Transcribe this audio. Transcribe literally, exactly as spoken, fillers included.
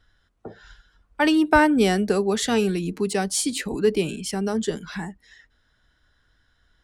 二零一八年德国上映了一部叫《气球》的电影，相当震撼。